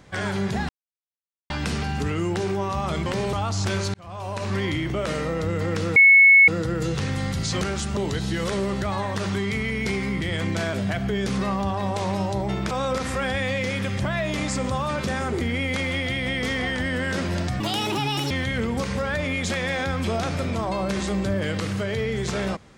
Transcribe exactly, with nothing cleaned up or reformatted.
Through one process called rebirth. So whisper if you're gonna be in that happy throng, not afraid to praise the Lord down here. In heaven you will praise Him, but the noise will never faze Him.